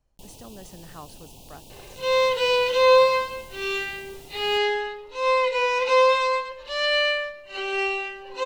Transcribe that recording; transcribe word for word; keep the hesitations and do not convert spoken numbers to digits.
The stillness in the house was breathless.